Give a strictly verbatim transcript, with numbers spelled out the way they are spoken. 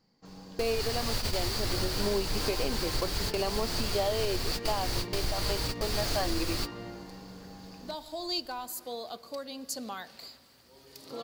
pero la morcilla de nosotros es muy diferente, porque es que la morcilla de ellos la hacen netamente con la sangre. The Holy Gospel according to Mark.